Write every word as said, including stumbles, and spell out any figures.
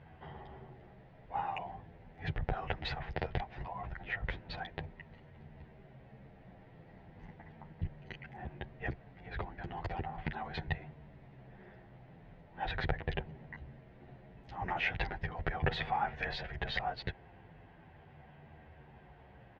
Wow, he's propelled himself to the top floor of the construction site. And, yep, he's going to knock that off now, isn't he? As expected. I'm not sure Timothy will be able to survive this if he decides to.